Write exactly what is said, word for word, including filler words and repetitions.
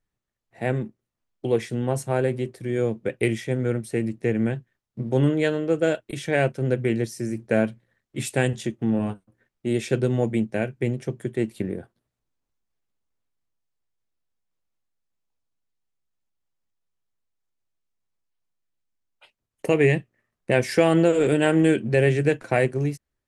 Hem ulaşılmaz hale getiriyor ve erişemiyorum sevdiklerime. Bunun yanında da iş hayatında belirsizlikler, işten çıkma, yaşadığım mobbingler beni çok kötü etkiliyor. Tabii ya şu anda önemli derecede kaygılıyım.